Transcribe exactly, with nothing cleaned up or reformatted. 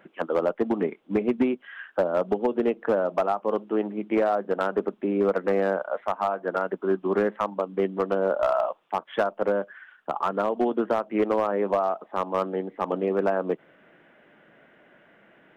කැඳවලා තිබුණේ. මෙහිදී බොහෝ දිනක් බලාපොරොත්තු වෙමින් හිටියා ජනාධිපතිවරණය සහ ජනාධිපති ධුරය සම්බන්ධයෙන් වන පක්ෂ අතර අනවබෝධතා තියෙනවා. ඒවා සාමාන්‍යයෙන් සමනය වෙලා